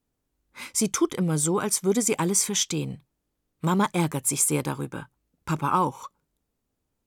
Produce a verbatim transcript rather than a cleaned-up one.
Sie tut immer so, als würde sie alles verstehen. Mama ärgert sich sehr darüber. Papa auch.